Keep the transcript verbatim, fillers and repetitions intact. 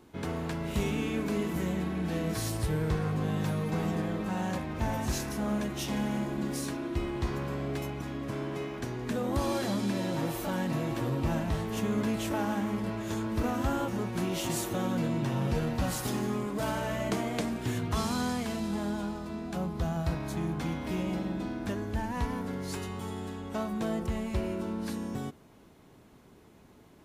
Here within this terminal where I passed on a chance, Lord, I'll never find her though I truly tried. Probably she's found another bus to ride, and I am now about to begin the last of my days.